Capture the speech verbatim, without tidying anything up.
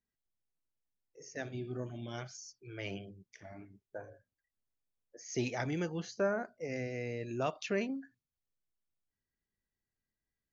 Ese a mí Bruno Mars me encanta. Sí, a mí me gusta eh, Love Train.